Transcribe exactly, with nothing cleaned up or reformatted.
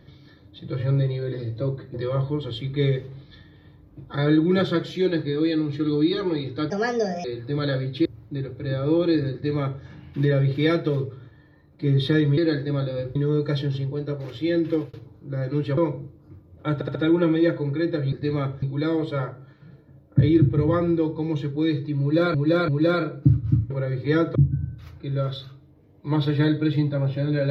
situación de niveles de stock de bajos, así que algunas acciones que hoy anunció el gobierno y está tomando de... el tema de la bichera, de los predadores, del tema de la vigiato, que ya disminuyera, el tema de disminuyó casi un cincuenta por ciento, la denuncia, hasta, hasta algunas medidas concretas y el tema vinculados a, a ir probando cómo se puede estimular, estimular, estimular por la vigiato, que las, más allá del precio internacional de la